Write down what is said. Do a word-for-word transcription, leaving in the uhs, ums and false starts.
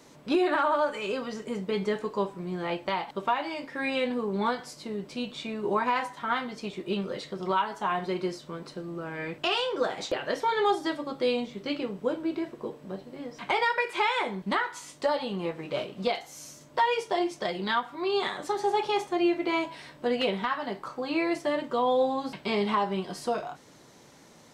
You know, it was it's been difficult for me like that. But finding a Korean who wants to teach you or has time to teach you English, because a lot of times they just want to learn English. Yeah, that's one of the most difficult things. You think it wouldn't be difficult, but it is. And number ten, not studying every day. Yes. Study, study, study. Now for me, sometimes I can't study every day, but again, having a clear set of goals and having a sort of